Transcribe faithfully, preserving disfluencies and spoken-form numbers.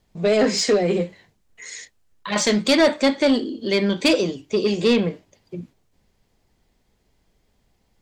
بايظ شوية. عشان كده اتكتل، لانه تقل تقل جامد.